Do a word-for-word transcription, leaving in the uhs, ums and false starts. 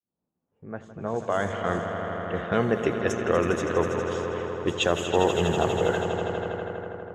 He must know by heart the Hermetic astrological books, which are four in number.